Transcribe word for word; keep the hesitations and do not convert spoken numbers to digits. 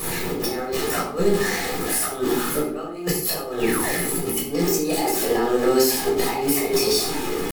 von Rolling Stone. Sie nimmt sie erst belanglos und einseitig.